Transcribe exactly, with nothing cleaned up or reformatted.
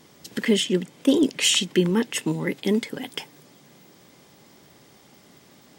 because you'd think she'd be much more into it.